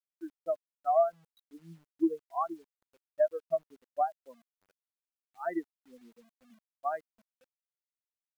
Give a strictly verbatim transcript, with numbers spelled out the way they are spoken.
there's some non-screen viewing audience that never comes to the platform. I didn't see anything from my channel.